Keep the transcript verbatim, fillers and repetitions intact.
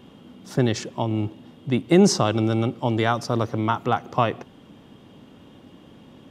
finish on the inside and then on the outside like a matte black pipe.